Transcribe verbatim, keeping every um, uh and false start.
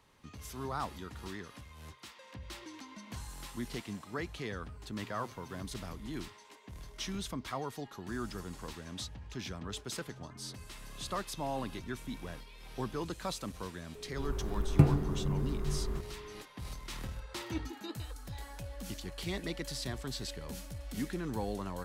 throughout your career. We've taken great care to make our programs about you. Choose from powerful career-driven programs to genre-specific ones. Start small and get your feet wet, or build a custom program tailored towards your personal needs. If you can't make it to San Francisco, you can enroll in our